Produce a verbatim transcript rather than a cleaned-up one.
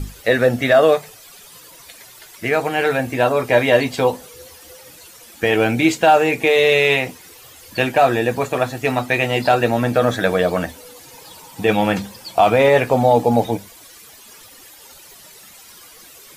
el ventilador. Le iba a poner el ventilador que había dicho, pero en vista de que del cable le he puesto la sección más pequeña y tal, de momento no se le voy a poner. De momento. A ver cómo, cómo funciona.